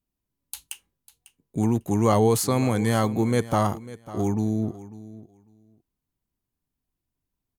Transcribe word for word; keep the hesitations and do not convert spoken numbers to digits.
Kùrukùru àwọsánmọ̀ ní aago mẹ́ta òru.